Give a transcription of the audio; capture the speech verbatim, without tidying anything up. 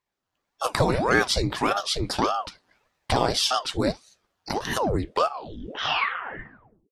Upcoming rating credits include Guy Sutcliffe and Henry Bell.